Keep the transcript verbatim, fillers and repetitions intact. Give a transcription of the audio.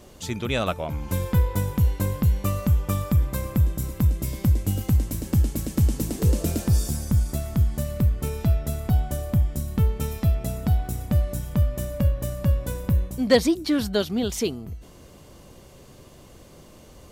Sintonia de la Com. Desitjos dos mil cinc.